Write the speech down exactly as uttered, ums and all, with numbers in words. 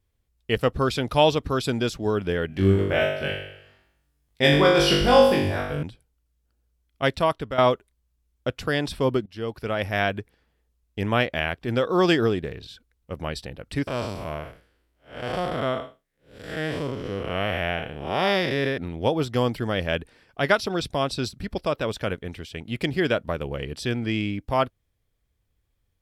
If a person calls a person this word, they are doing a bad thing. And when the Chappelle thing happened, I talked about a transphobic joke that I had in my act in the early, early days of my stand-up. Two uh, uh, and what was going through my head. I got some responses. People thought that was kind of interesting. You can hear that, by the way. It's in the pod.